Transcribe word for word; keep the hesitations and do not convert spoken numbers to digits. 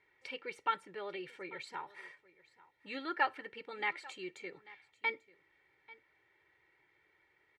take responsibility for yourself. You look out for the people next to you too. And